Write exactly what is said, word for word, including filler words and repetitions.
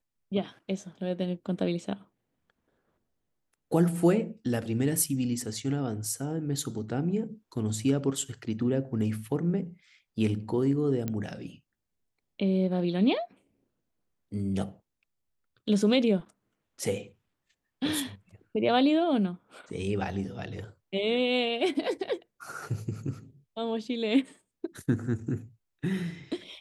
Ya, eso, lo voy a tener contabilizado. ¿Cuál fue la primera civilización avanzada en Mesopotamia conocida por su escritura cuneiforme y el código de Hammurabi? Eh, ¿Babilonia? No, ¿Los sumerios? sí, los sumerios. ¿Sería válido o no? Sí, válido, válido. Eh, Vamos, Chile.